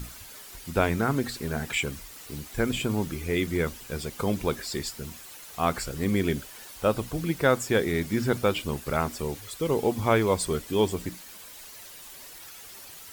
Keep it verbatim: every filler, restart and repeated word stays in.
Dynamics in action. Intentional behavior as a complex system. Ak sa nemýlim, táto publikácia je dizertačnou prácou, s ktorou obhájila svoje filozofické